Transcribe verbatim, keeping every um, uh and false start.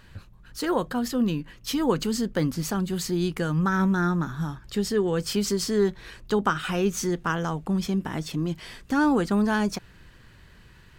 所以我告诉你，其实我就是本质上就是一个妈妈嘛，哈，就是我其实是都把孩子、把老公先摆在前面。当然，伟忠刚才讲，